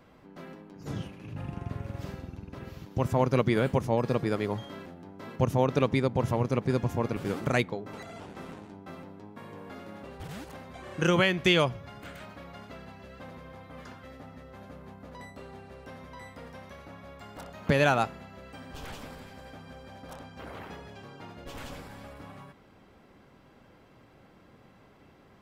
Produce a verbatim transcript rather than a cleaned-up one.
Por favor te lo pido, eh. Por favor te lo pido, amigo. Por favor te lo pido, por favor te lo pido, por favor te lo pido. Raikou. Rubén, tío. Pedrada.